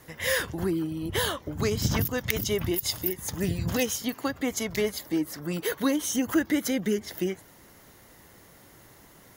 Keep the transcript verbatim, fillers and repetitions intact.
We wish you quit pitching bitch fits. We wish you quit pitching bitch fits. We wish you quit pitching bitch fits.